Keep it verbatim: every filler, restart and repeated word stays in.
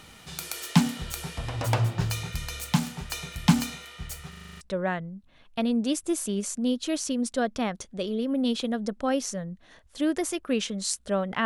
To run, and in this disease nature seems to attempt the elimination of the poison through the secretions thrown out.